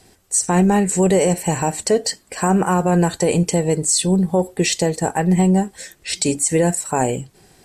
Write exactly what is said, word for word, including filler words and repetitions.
Zweimal wurde er verhaftet, kam aber nach der Intervention hochgestellter Anhänger stets wieder frei.